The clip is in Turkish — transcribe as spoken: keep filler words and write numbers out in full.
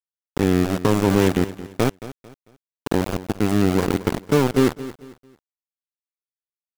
Ben Roma'ya gittiğimde uzun yıllar orada